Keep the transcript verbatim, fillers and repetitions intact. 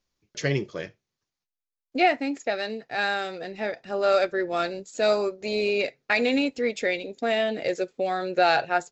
training play. Yeah, thanks, Kevin. Um, and he- hello, everyone. So the I ninety-three training plan is a form that has to